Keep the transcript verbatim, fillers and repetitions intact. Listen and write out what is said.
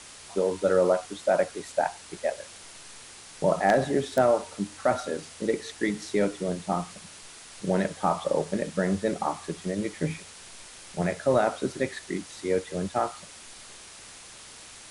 molecules that are electrostatically stacked together. Well, as your cell compresses, it excretes C O two and toxins. When it pops open, it brings in oxygen and nutrition. When it collapses, it excretes C O two and toxins.